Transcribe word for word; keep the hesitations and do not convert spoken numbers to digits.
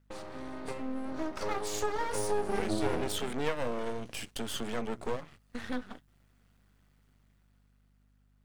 Les souvenirs, euh, tu te souviens de quoi?